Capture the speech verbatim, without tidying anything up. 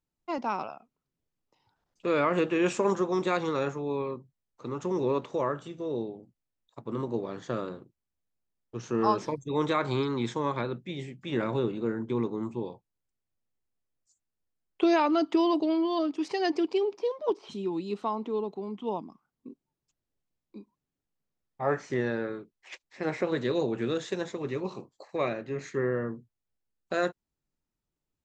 太大了。对，而且对于双职工家庭来说，可能中国的托儿机构它不那么够完善，就是哦，双职工家庭，你生完孩子必须必然会有一个人丢了工作。对啊，那丢了工作，就现在就经经不起有一方丢了工作嘛。而且现在社会结构，我觉得现在社会结构很快，就是大家